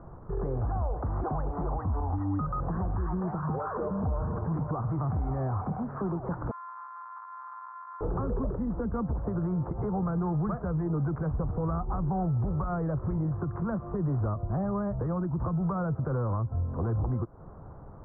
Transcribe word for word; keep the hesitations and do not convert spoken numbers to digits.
Radio Libre. Tous les soirs dès vingt et une heures. Diffolé sur un coup de fil chacun pour Cédric et Romano. Vous ouais. le savez, nos deux clasheurs sont là. Avant Booba et La Fouine, ils se clashaient déjà. Eh ouais. D'ailleurs, on écoutera Booba là tout à l'heure. Hein. On avait promis.